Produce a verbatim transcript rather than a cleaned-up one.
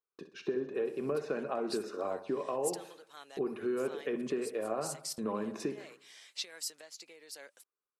stellt er immer sein altes Radio auf und hört N D R neunzig.